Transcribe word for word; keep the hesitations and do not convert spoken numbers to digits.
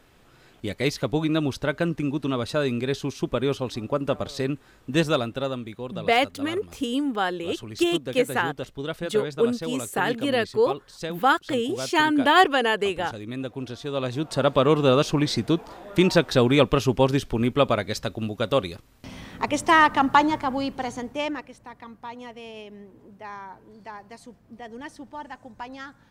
i aquells que puguin demostrar que han tingut una baixada d'ingressos superiors al cinquanta per cent des de l'entrada en vigor de l'estat d'alarma. La sol·licitud d'aquest ajut es podrà fer a través de la seu electrònica municipal Seu Sant Cugat Trucat. El procediment de concessió de l'ajut serà per ordre de sol·licitud fins a exhaurir el pressupost disponible per a aquesta convocatòria. Aquesta campanya que avui presentem, aquesta campanya de, de, de, de, de donar suport, d'acompanyar